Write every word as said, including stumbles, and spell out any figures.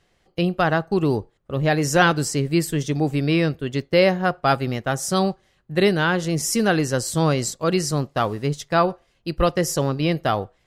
em Paracuru. Foram realizados serviços de movimento de terra, pavimentação, drenagem, sinalizações horizontal e vertical e proteção ambiental.